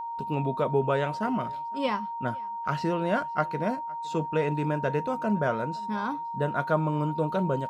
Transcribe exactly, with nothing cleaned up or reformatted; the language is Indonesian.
untuk membuka boba yang sama. Iya. Nah, hasilnya akhirnya supply and demand tadi itu akan balance huh? dan akan menguntungkan banyak